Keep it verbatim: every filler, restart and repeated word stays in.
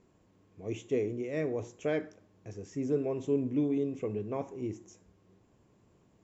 moisture in the air was trapped as a season monsoon blew in from the northeast